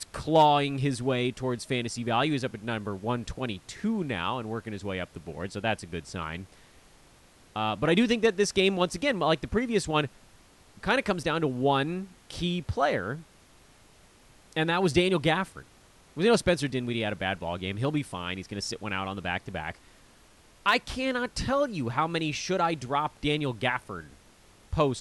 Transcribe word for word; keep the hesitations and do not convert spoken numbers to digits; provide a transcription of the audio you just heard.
clawing his way towards fantasy value. He's up at number one twenty-two now and working his way up the board, so that's a good sign. Uh, but I do think that this game, once again, like the previous one, kind of comes down to one key player, and that was Daniel Gafford. We know Spencer Dinwiddie had a bad ball game. He'll be fine. He's going to sit one out on the back-to-back. I cannot tell you how many should I drop Daniel Gafford posts